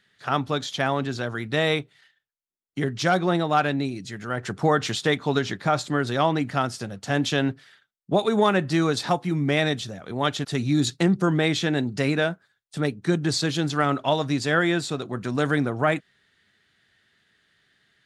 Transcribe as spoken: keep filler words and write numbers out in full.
complex challenges every day. You're juggling a lot of needs. Your direct reports, your stakeholders, your customers, they all need constant attention. What we want to do is help you manage that. We want you to use information and data to make good decisions around all of these areas so that we're delivering the right